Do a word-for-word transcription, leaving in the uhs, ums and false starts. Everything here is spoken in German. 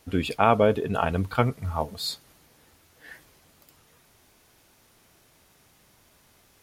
durch Arbeit in einem Krankenhaus.